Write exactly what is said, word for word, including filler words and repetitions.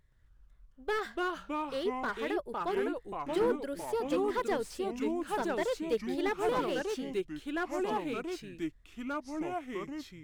ବାଃ, ଏଇ ପାହାଡ଼ ଉପରୁ ଯୋଉ ଦୃଶ୍ୟ ଦେଖାଯାଉଛି ସତରେ ଦେଖିଲା ଭଳିଆ ହେଇଛି।